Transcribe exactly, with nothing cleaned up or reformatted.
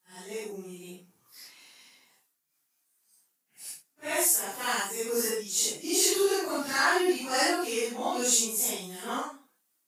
alle umili. Questa frase cosa dice? Dice tutto il contrario di quello che il mondo ci insegna, no?